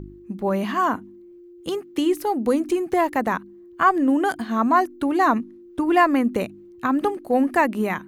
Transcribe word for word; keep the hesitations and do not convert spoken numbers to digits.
ᱵᱚᱭᱦᱟ, ᱤᱧ ᱛᱤᱥ ᱦᱚᱸ ᱵᱟᱹᱧ ᱪᱤᱱᱛᱟᱹ ᱟᱠᱟᱫᱟ ᱟᱢ ᱱᱩᱱᱟᱹᱜ ᱦᱟᱢᱟᱞ ᱛᱩᱞᱟᱹᱢ ᱛᱩᱞᱟ ᱢᱮᱱᱛᱮ ᱾ ᱟᱢ ᱫᱚᱢ ᱠᱚᱝᱠᱟ ᱜᱮᱭᱟ ᱾